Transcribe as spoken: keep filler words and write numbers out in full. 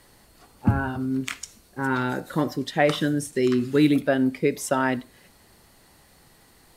um, uh, consultations, the wheelie bin curbside